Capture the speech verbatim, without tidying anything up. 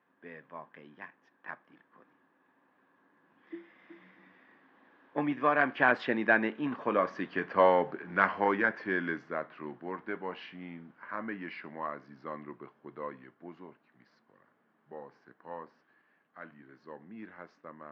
به واقعیت تبدیل کنیم. امیدوارم که از شنیدن این خلاصه کتاب نهایت لذت رو برده باشین. همه شما عزیزان رو به خدای بزرگ میسپارم. با سپاس. علیرضا میر هستم.